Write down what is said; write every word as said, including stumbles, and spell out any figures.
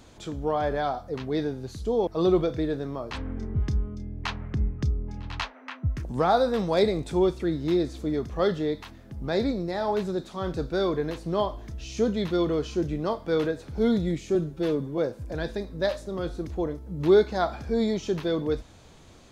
to ride out and weather the storm a little bit better than most. Rather than waiting two or three years for your project, maybe now is the time to build, and it's not should you build or should you not build, it's who you should build with. And I think that's the most important. Work out who you should build with.